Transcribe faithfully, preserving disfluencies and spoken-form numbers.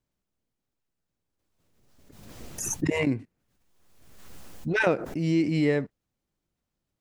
Sim. Não, e, e é